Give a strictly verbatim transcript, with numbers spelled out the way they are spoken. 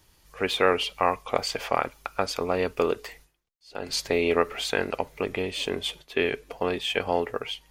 Reserves are classified as a liability, since they represent obligations to policyholders.